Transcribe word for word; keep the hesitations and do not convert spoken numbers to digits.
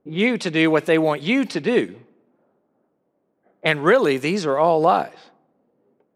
you to do what they want you to do. And really, these are all lies.